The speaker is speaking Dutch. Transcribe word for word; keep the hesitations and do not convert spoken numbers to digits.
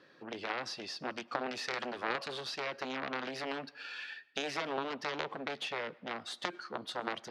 obligaties. Maar die communicerende valuta, zoals jij het in jouw analyse noemt, die zijn momenteel ook een beetje ja, stuk, om het zo maar te